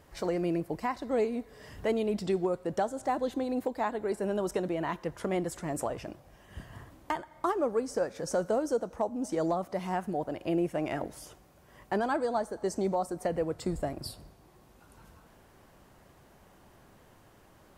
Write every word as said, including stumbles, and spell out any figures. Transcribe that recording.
actually a meaningful category. Then you need to do work that does establish meaningful categories, and then there was going to be an act of tremendous translation. And I'm a researcher, so those are the problems you love to have more than anything else. And then I realized that this new boss had said there were two things.